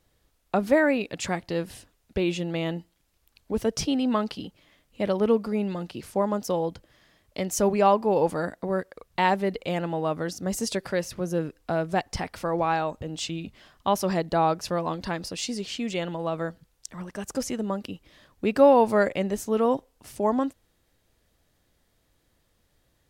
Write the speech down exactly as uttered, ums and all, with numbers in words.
A very attractive Bayesian man with a teeny monkey. He had a little green monkey, four months old. And so we all go over. We're avid animal lovers. My sister Chris was a, a vet tech for a while, and she also had dogs for a long time. So she's a huge animal lover. And we're like, let's go see the monkey. We go over, and this little four-month